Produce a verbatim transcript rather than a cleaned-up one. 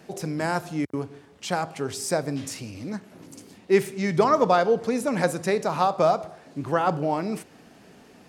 To Matthew chapter seventeen. If you don't have a Bible, please don't hesitate to hop up and grab one.